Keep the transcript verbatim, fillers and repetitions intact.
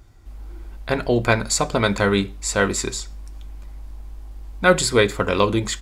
and open supplementary services. Now just wait for the loading screen.